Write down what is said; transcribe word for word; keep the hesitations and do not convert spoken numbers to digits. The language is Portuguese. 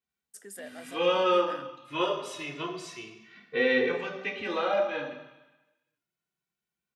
Se quiser, nós vamos Va combinar. vamos sim, vamos sim. Eh, eu vou ter que ir lá, minha